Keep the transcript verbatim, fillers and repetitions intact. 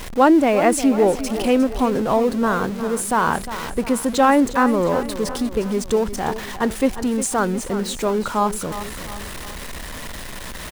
One day as he walked he came upon an old man who was sad because the giant Ameraunt was keeping his daughter and fifteen sons in a strong castle.